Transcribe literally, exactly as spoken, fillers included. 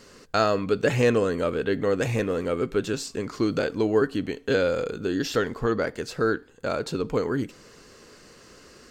Um, but the handling of it, ignore the handling of it, but just include that Lewerke, uh, that your starting quarterback gets hurt uh, to the point where he